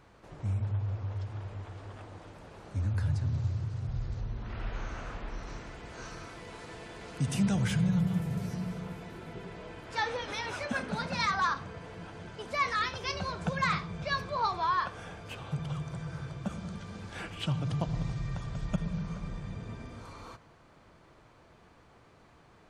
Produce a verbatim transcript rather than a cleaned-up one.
你，你能看见吗？你听到我声音了吗？小雪明是不是躲起来了？你在哪儿？你赶紧给我出来，这样不好玩。找到，找到。